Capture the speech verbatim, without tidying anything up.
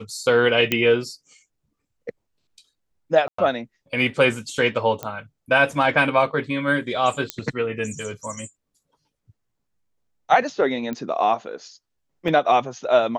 absurd ideas. That's uh, funny. And he plays it straight the whole time. That's my kind of awkward humor. The Office just really didn't do it for me. I just started getting into The Office. I mean, not The Office, uh,